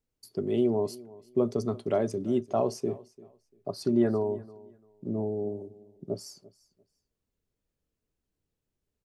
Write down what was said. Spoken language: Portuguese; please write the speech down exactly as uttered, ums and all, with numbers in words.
também, umas plantas naturais ali e tal, você auxilia no, no, nas,